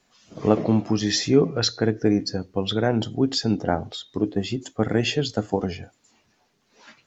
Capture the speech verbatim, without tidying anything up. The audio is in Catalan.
La composició es caracteritza pels grans buits centrals, protegits per reixes de forja.